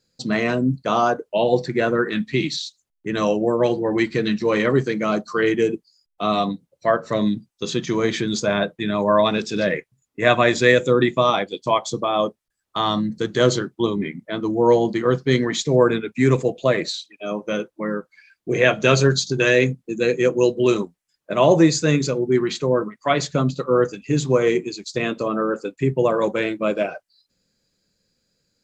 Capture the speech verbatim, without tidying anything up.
man, God, all together in peace. You know, a world where we can enjoy everything God created, um, apart from the situations that, you know, are on it today. You have Isaiah thirty-five that talks about um, the desert blooming and the world, the earth being restored in a beautiful place, you know, that where we have deserts today, it will bloom. And all these things that will be restored when Christ comes to earth and his way is extant on earth, and people are obeying by that.